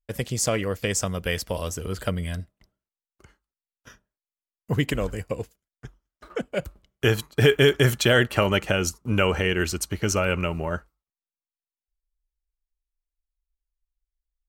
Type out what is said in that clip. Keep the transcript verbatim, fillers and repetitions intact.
I think he saw your face on the baseball as it was coming in. We can only hope. if, if if Jared Kelenic has no haters, it's because I have no more.